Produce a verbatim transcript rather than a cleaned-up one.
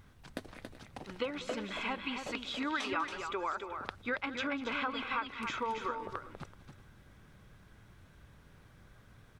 There's some heavy security on this door. You're entering the helipad control room.